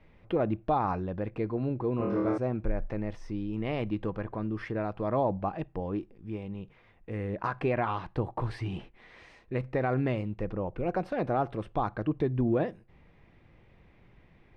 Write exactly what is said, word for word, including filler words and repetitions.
di palle, perché comunque uno gioca sempre a tenersi inedito per quando uscirà la tua roba e poi vieni eh, hackerato così, letteralmente proprio. La canzone tra l'altro spacca, tutte e due.